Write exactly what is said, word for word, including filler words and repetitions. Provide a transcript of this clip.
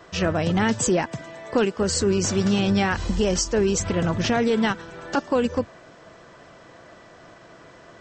država i nacija, koliko su izvinjenja gestovi iskrenog žaljenja, a koliko